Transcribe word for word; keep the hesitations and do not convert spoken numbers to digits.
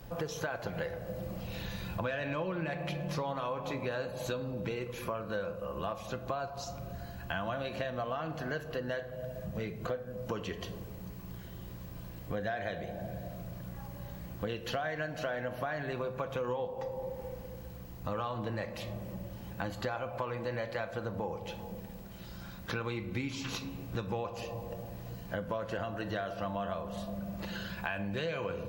the Saturday. And we had an old net thrown out to get some bait for the lobster pots. And when we came along to lift the net, we couldn't budge it. It was that heavy. We tried and tried, and finally we put a rope around the net and started pulling the net after the boat till we beached the boat about a hundred yards from our house. And there was